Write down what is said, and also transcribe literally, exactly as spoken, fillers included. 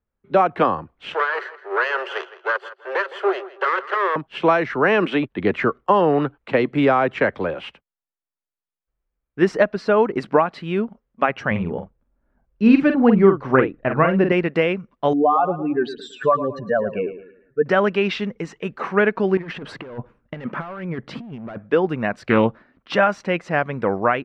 Dot com slash Ramsey. That's netsuite dot com slash Ramsey to get your own K P I checklist. This episode is brought to you by Trainual. Even when you're great at running the day-to-day, a lot of leaders struggle to delegate. But delegation is a critical leadership skill, and empowering your team by building that skill just takes having the right